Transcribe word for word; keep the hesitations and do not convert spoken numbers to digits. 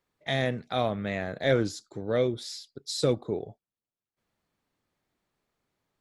And oh man, it was gross, but so cool.